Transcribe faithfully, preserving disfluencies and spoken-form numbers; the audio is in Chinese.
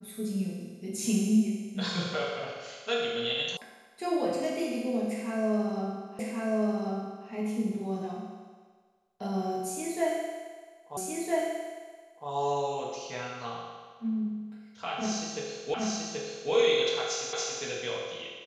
促进友谊的情谊，嗯。就我这个弟弟跟我差了差了还挺多的，呃七岁七岁。嗯，对。